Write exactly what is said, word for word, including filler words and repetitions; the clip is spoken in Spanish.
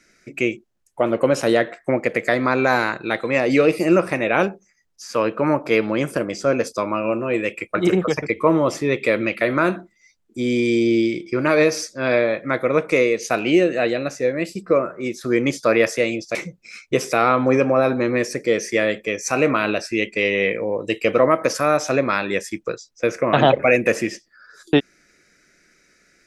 que cuando comes allá como que te cae mal la, la comida. Yo en lo general soy como que muy enfermizo del estómago, ¿no? Y de que cualquier cosa que como, sí, de que me cae mal. Y, y una vez eh, me acuerdo que salí allá en la Ciudad de México y subí una historia así a Instagram y estaba muy de moda el meme ese que decía de que sale mal, así de que, o de que broma pesada sale mal y así pues, ¿sabes? Como entre paréntesis. Sí.